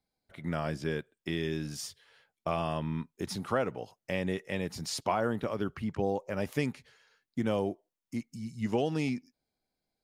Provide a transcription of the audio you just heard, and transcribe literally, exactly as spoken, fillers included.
recognize it is um, it's incredible, and it and it's inspiring to other people. And I think, you know, it, you've only